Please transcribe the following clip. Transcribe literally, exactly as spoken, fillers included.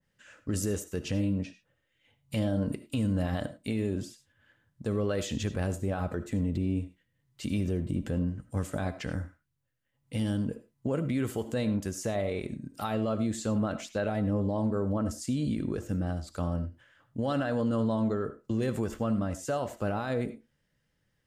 resist the change. And in that is the relationship has the opportunity to either deepen or fracture. And what a beautiful thing to say, I love you so much that I no longer want to see you with a mask on. One, I will no longer live with one myself, but I